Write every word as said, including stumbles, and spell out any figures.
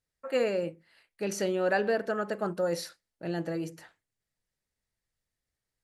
que, que el señor Alberto no te contó eso en la entrevista.